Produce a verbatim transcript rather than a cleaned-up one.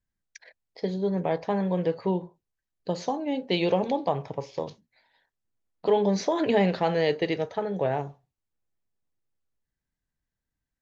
제주도는 말 타는 건데 그 나 수학여행 때 이후로 한 번도 안 타봤어. 그런 건 수학여행 가는 애들이나 타는 거야.